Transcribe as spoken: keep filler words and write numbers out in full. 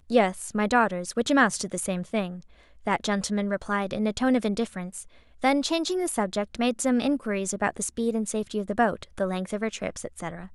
"Yes, my daughters, which amounts to the same thing," that gentleman replied in a tone of indifference, then changing the subject made some inquiries about the speed and safety of the boat, the length of her trips, et cetera.